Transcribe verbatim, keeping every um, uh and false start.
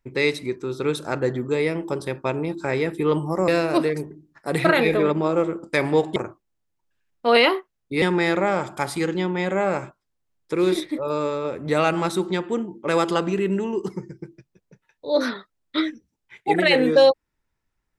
vintage gitu. Terus ada juga yang konsepannya kayak film horor. Ya, ada yang ada yang kayak film horor, tembok. Oh ya? Iya, merah, kasirnya merah. Terus uh, jalan masuknya pun lewat labirin dulu. Uh, Ini keren tuh.